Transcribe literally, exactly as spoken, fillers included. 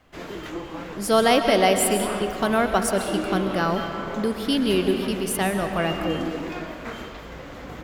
জ্বলাই পেলাইছিল ইখনৰ পাছত সিখন গাঁও দোষী নিৰ্দোষী বিচাৰ নকৰাকৈ